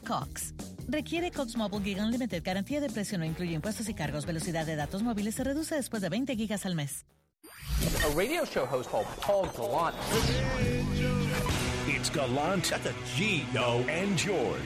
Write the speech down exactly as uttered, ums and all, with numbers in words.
Cox. Requiere Cox Mobile Gig Unlimited. Garantía de precio no incluye impuestos y cargos. Velocidad de datos móviles se reduce después de veinte gigas al mes. A radio show host called Paul Gallant. It's Gallant at the G, Yo, and George.